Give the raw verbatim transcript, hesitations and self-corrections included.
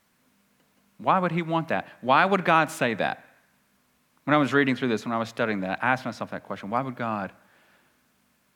Why would he want that? Why would God say that? When I was reading through this, when I was studying that, I asked myself that question. Why would God